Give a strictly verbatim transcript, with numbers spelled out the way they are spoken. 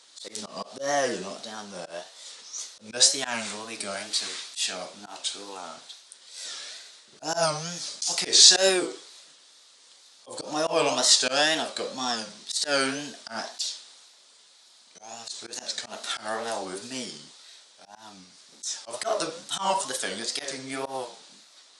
So you're not up there, you're not down there. And that's the angle they're going to sharpen that tool out. Um, okay, so I've got my oil on my stone, I've got my stone at, well, I suppose that's kind of parallel with me. Um, I've got the half of the thing that's getting your